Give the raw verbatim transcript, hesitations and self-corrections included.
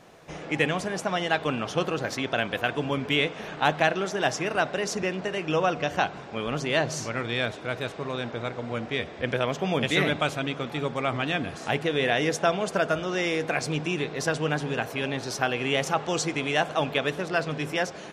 Y tenemos en esta mañana con nosotros, así para empezar con buen pie, a Carlos de la Sierra, presidente de Global Caja. Muy buenos días. Buenos días, gracias por lo de empezar con buen pie. Empezamos con buen Eso pie. Eso me pasa a mí contigo por las mañanas. Hay que ver, ahí estamos tratando de transmitir esas buenas vibraciones, esa alegría, esa positividad, aunque a veces las noticias